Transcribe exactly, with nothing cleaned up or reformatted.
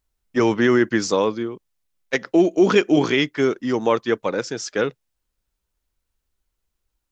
Eu vi o episódio. É que o, o, Ri- o Rick e o Morty aparecem sequer?